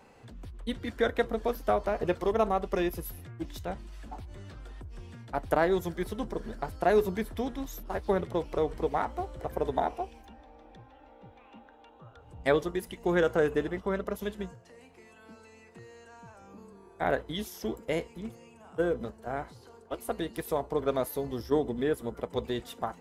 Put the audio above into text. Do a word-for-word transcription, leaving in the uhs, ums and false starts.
E, e pior que é proposital, tá? Ele é programado pra esses chutes, tá? Atrai os zumbis tudo, pro... atrai os zumbis tudo, sai correndo pro, pro, pro mapa, pra fora do mapa. É os zumbis que correram atrás dele e vem correndo pra cima de mim. Cara, isso é insano, tá? Pode saber que isso é uma programação do jogo mesmo pra poder te matar